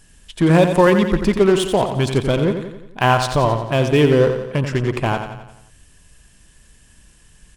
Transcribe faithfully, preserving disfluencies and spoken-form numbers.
To head for any particular spot, Mister Fenwick? Asked Tom as they were entering the cab.